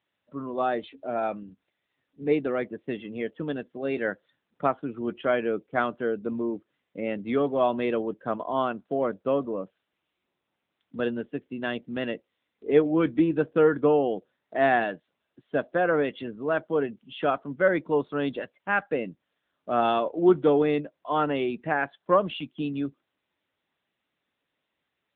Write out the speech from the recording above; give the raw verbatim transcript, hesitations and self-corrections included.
Bruno Lage um, made the right decision here. Two minutes later, Passos would try to counter the move, and Diogo Almeida would come on for Douglas. But in the sixty-ninth minute, it would be the third goal as Seferovic's left-footed shot from very close range, a tap-in, uh, would go in on a pass from Chiquinho.